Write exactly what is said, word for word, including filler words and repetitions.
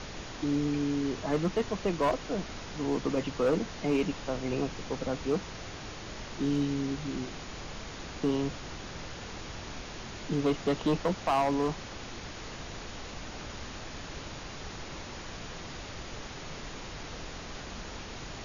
E aí não sei se você gosta do, do Bad Bunny, é ele que tá vindo aqui pro Brasil. E sim. E vai ser aqui em São Paulo.